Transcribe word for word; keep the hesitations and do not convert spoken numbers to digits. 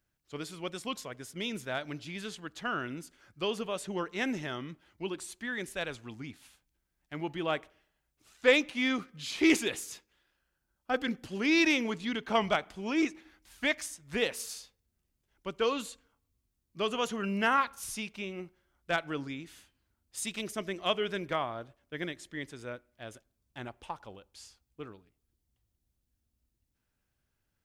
So this is what this looks like. This means that when Jesus returns, those of us who are in him will experience that as relief. And we'll be like, thank you, Jesus. I've been pleading with you to come back. Please fix this. But those, those of us who are not seeking that relief, seeking something other than God, they're going to experience as, a, as an apocalypse, literally.